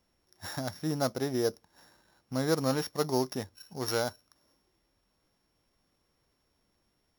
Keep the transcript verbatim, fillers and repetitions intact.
Афина, привет. Мы вернулись с прогулки. Уже.